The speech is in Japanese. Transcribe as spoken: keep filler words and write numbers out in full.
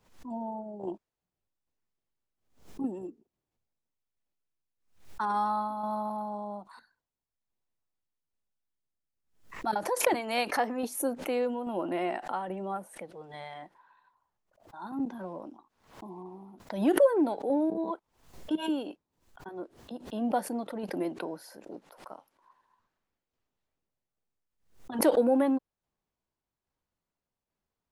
おー。うんうん。ああ。まあ確かにね、紙質っていうものもね、ありますけどね。なんだろうな。あーと油分の多い、あの、イインバスのトリートメントをするとか。あ、じゃあ重めの